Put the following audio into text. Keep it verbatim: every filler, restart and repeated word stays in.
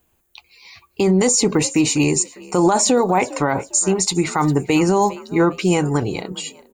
In this superspecies, the lesser whitethroat seems to be from the basal European lineage.